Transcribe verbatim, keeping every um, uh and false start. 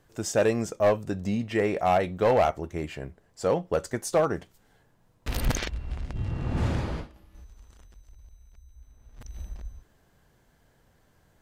the settings of the D J I Go application. So let's get started.